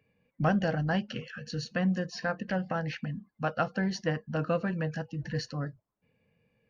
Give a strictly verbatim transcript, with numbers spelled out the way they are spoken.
Bandaranaike had suspended capital punishment, but after his death the government had it restored.